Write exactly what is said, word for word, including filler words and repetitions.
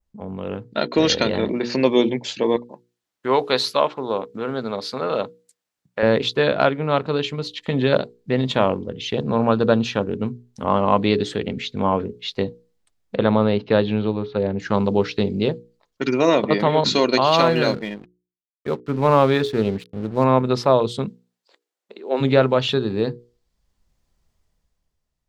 onları. Ha, konuş Ee, kanka. yani Lafını da böldüm, kusura bakma. yok estağfurullah bölmedin aslında da. Ee, işte Ergün arkadaşımız çıkınca beni çağırdılar işe. Normalde ben iş arıyordum. Aa, abiye de söylemiştim abi işte elemana ihtiyacınız olursa yani şu anda boştayım diye. Rıdvan Aa, abiye mi tamam. yoksa oradaki Kamil Aynen. abiye mi? Yok Rıdvan abiye söylemiştim. Rıdvan abi de sağ olsun. "E, Onu gel başla dedi.